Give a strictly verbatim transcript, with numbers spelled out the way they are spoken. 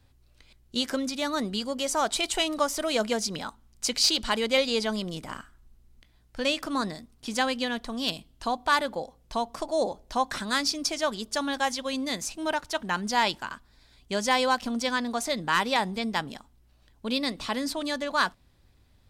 이 금지령은 미국에서 최초인 것으로 여겨지며 즉시 발효될 예정입니다. 블레이크먼은 기자회견을 통해 더 빠르고 더 크고 더 강한 신체적 이점을 가지고 있는 생물학적 남자아이가 여자아이와 경쟁하는 것은 말이 안 된다며 우리는 다른 소녀들과